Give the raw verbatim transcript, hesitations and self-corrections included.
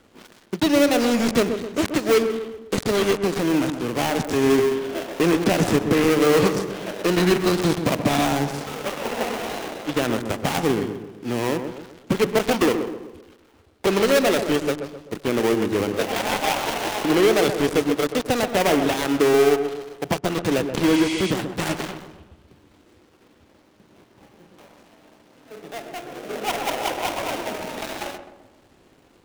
Entonces llegan a mí y dicen, este güey, este güey piensa en masturbarse, en echarse pedos, en vivir con sus papás. Y ya no está padre, ¿no? Porque, por ejemplo, cuando me llevan a las fiestas, porque yo no voy, me llevan. Cuando me llevan a las fiestas, mientras tú están acá bailando, o pasándote la tío, yo estoy acá.